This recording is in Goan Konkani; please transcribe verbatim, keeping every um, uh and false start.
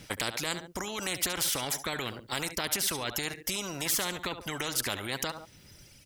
तातूंतल्यान प्रो नेचर सौंफ काडून आनी ताचे सुवातेर तीन निसान कप नूडल्स घालूं येता?